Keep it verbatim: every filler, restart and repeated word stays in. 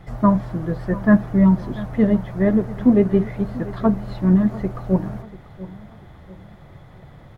l'existence de cette influence spirituelle, tout l'édifice traditionnel s'écroule.